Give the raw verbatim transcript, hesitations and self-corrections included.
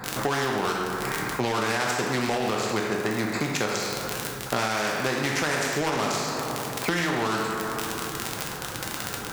for your word, Lord, and ask that you mold us with it, that you teach us, uh, that you transform us through your word.